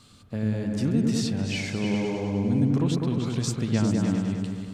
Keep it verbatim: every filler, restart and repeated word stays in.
ділитися, що ми не просто християни, які